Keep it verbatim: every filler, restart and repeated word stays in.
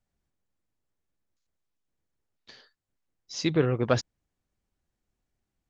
Sí, pero lo que pasa